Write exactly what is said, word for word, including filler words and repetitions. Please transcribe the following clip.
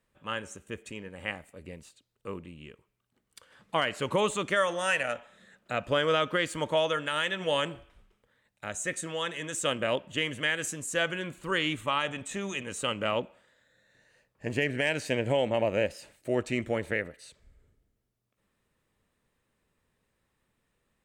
minus the fifteen and a half against O D U. All right, so Coastal Carolina uh, playing without Grayson McCall. They're nine and one, uh, six and one in the Sun Belt. James Madison seven and three, five and two in the Sun Belt. And James Madison at home, how about this? fourteen point favorites.